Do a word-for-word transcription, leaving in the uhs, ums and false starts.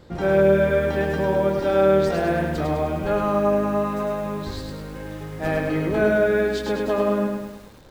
Burden for those that are lost, have you urged upon